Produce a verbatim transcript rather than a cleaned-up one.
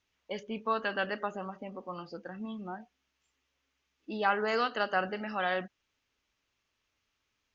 Es tipo tratar de pasar más tiempo con nosotras mismas y ya luego tratar de mejorar el